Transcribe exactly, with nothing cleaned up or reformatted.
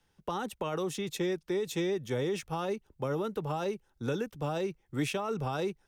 પાંચ પાડોશી છે તે છે જયેશભાઈ, બળવંતભાઈ, લલિતભાઈ, વિશાલભાઈ,